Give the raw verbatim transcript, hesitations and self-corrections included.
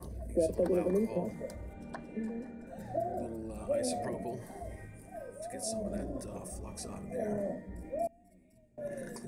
Well, cool. Little uh, isopropyl to get some of that uh, flux out of there.